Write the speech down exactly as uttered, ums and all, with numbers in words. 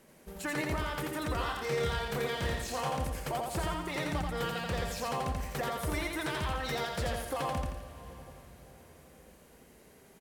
Trinity particle brought daylight, bring a net strong. Up champagne bottle and a death strong. Y'all sweet in a area just come.